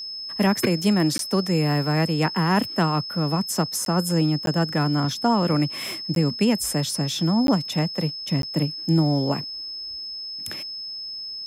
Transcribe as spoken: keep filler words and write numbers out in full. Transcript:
Rakstīt ģimenes studijai vai arī, ja ērtāk WhatsApp saziņa, tad atgādināšu tālruni divi pieci seši seši nulle četri četri nulle.